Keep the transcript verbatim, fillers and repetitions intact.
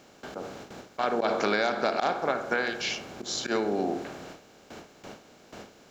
para o atleta através do seu